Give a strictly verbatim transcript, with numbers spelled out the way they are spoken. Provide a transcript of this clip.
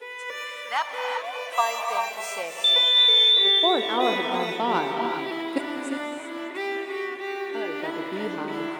Fine thing to say. Before an hour had gone by, like a beehive.